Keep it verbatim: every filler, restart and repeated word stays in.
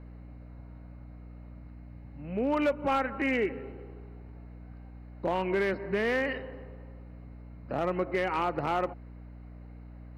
मूल पार्टी कांग्रेस ने धर्म के आधार पर